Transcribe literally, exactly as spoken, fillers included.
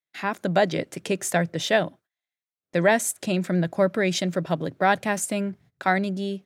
half the budget to kickstart the show. The rest came from the Corporation for Public Broadcasting, Carnegie,